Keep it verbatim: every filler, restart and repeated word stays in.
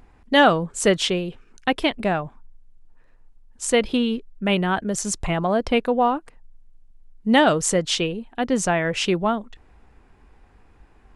"No," said she, "I can't go." Said he, "May not Missus Pamela take a walk?" "No," said she, "I desire she won't."